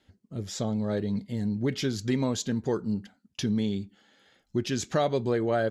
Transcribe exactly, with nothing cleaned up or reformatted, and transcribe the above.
of songwriting in, which is the most important to me, which is probably why